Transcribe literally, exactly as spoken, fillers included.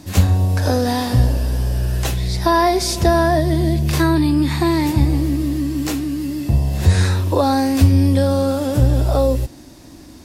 collapse, I start counting hands. One door